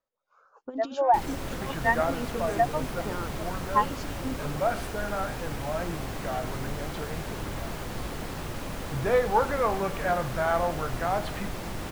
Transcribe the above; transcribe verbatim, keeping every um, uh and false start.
When Detroit penalties were unless they're not in line with God when they enter into the battle. Today we're going to look at a battle where God's people